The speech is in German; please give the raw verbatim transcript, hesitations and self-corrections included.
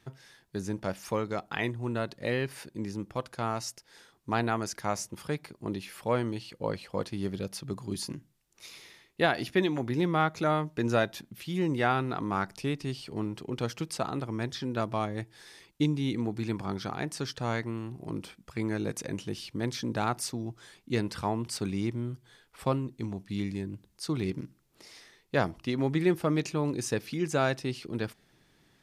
Wir sind bei Folge hundertelf in diesem Podcast. Mein Name ist Carsten Frick und ich freue mich, euch heute hier wieder zu begrüßen. Ja, ich bin Immobilienmakler, bin seit vielen Jahren am Markt tätig und unterstütze andere Menschen dabei, in die Immobilienbranche einzusteigen und bringe letztendlich Menschen dazu, ihren Traum zu leben, von Immobilien zu leben. Ja, die Immobilienvermittlung ist sehr vielseitig und der